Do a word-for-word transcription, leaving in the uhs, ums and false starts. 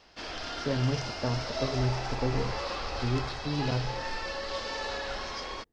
See on mõistetav, et põhimõtete kogu ei ükski miljard.